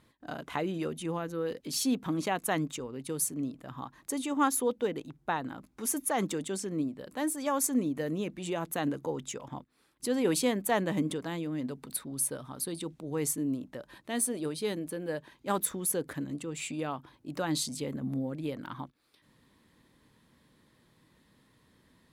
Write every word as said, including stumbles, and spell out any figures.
呃，台语有句话说“戏棚下站久了就是你的”哈，这句话说对了一半啊，不是站久就是你的，但是要是你的，你也必须要站得够久哈。就是有些人站得很久，但是永远都不出色哈，所以就不会是你的。但是有些人真的要出色，可能就需要一段时间的磨练了哈。